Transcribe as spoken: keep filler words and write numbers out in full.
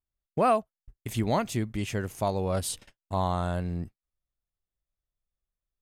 Well, if you want to, be sure to follow us on